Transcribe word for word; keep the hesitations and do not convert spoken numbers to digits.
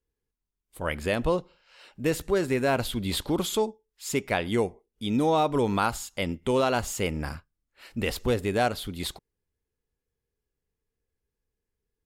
For example, después de dar su discurso, se calló y no habló más en toda la cena. Después de dar su discurso,